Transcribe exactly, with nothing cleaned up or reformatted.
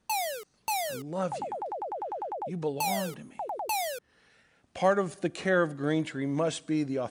I love you. You belong to me. Part of the care of Green Tree must be the